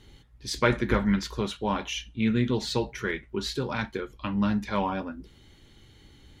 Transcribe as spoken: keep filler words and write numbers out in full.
Despite the government's close watch, illegal salt trade was still active on Lantau Island.